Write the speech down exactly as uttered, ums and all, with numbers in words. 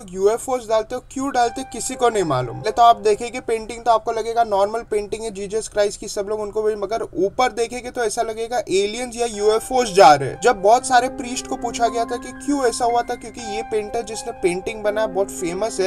UFOs डालते हो, क्यों डालते हो किसी को नहीं मालूम। तो आप देखेंगे पेंटिंग तो आपको लगेगा नॉर्मल पेंटिंग है जीसस क्राइस्ट की, सब लोग उनको भी, मगर ऊपर देखेंगे तो ऐसा लगेगा एलियंस या यूएफओस जा रहे हैं। जब बहुत सारे प्रीस्ट को पूछा गया था कि क्यों ऐसा हुआ था, क्योंकि ये पेंटर जिसने पेंटिंग बनाया बहुत फेमस है,